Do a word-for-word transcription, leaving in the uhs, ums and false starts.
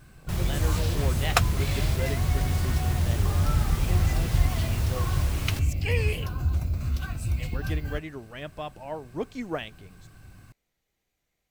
Leonard Fournette with the dreaded criticism that ski. And we're getting ready to ramp up our rookie rankings.